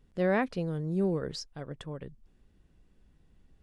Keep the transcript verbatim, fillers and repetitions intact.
They're acting on yours, I retorted.